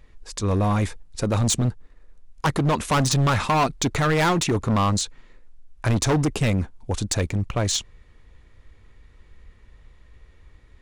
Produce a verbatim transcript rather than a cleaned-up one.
"Still alive," said the huntsman. "I could not find it in my heart to carry out your commands." And he told the king what had taken place.